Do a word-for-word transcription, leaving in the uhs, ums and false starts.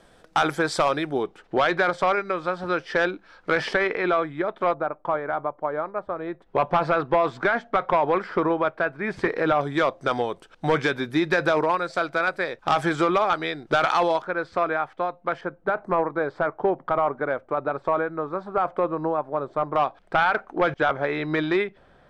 الف ثانی بود. وی در سال نوزده صد و چهل رشته الهیات را در قاهره به پایان رسانید و پس از بازگشت به کابل شروع به تدریس الهیات نمود. مجددی در دوران سلطنت حفیظ الله امین در اواخر سال هفتاد به شدت مورد سرکوب قرار گرفت و در سال نوزده صد و هفتاد و نه افغانستان را ترک و جبهه ملی